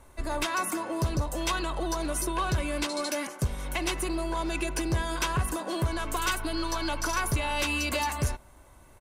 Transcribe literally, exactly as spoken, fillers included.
Garage, my own, my own, I own a soul, and you know that. Anything me want me get in and ask, my own a boss, no know no cost, yeah, I eat that.